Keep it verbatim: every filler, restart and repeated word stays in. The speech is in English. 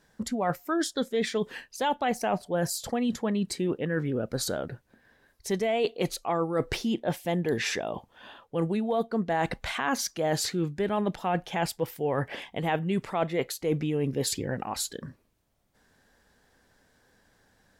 to our first official South by Southwest twenty twenty-two interview episode. Today, it's our Repeat Offenders show, when we welcome back past guests who have been on the podcast before and have new projects debuting this year in Austin.